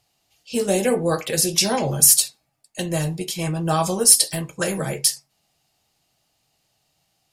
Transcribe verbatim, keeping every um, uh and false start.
He later worked as a journalist, and then became a novelist and playwright.